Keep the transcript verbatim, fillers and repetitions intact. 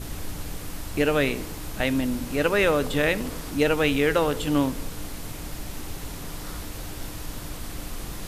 ఇరవై I mean ఇరవయో అధ్యాయం ఇరవై ఏడో వచనం,